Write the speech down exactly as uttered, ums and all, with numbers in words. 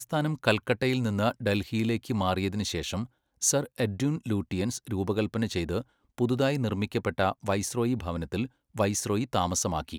തലസ്ഥാനം കൽക്കട്ടയിൽ നിന്ന് ഡൽഹിയിലേക്ക് മാറിയതിന് ശേഷം സർ എഡ്വിൻ ലൂട്ടിയൻസ് രൂപകൽപ്പന ചെയ്ത് പുതുതായി നിർമ്മിക്കപ്പെട്ട വൈസ്രോയി ഭവനത്തിൽ വൈസ്രോയി താമസമാക്കി.